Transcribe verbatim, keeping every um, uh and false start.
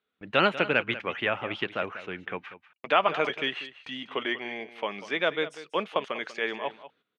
Donnerstag oder Mittwoch, ja, habe ich jetzt auch so im Kopf. Und da waren tatsächlich die Kollegen von Segabits und von Sonic Stadium auch